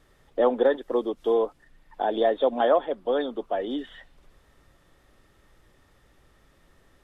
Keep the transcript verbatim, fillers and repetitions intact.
é um grande produtor, aliás, é o maior rebanho do país.